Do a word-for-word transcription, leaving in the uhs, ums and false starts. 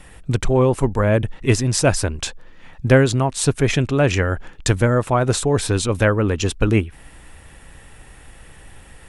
The toil for bread is incessant. There is not sufficient leisure to verify the sources of their religious belief.